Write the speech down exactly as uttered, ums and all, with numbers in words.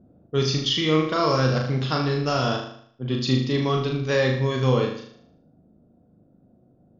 Rwyt ti'n trio'n galed ac yn canu'n dda, ond dwyt ti dim ond yn ddeg mlwydd oed.